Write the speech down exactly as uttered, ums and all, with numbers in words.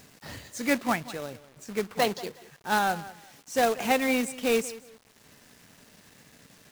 It's a good point, Julie. It's a good point. Thank you. Um, so Henry's case